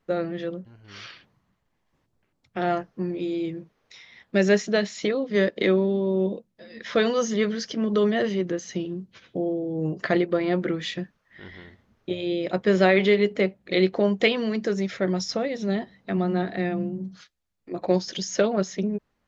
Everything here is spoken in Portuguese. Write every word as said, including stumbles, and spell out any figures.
da Ângela. Uhum. Ah, e... Mas esse da Silvia, eu... foi um dos livros que mudou minha vida, assim, o Caliban e a Bruxa. Uhum. E apesar de ele ter... Ele contém muitas informações, né? É uma, é um, uma construção, assim,